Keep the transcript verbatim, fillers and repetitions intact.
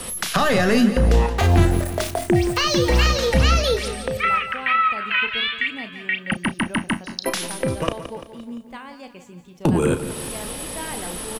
Hi Ellie! Ellie, Ellie, Ellie! La carta di copertina di un libro che è stato pubblicato da poco in Italia che si intitola Chiarusa, l'autore